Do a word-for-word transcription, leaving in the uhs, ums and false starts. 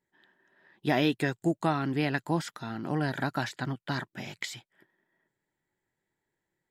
Ja eikö kukaan vielä koskaan ole rakastanut tarpeeksi?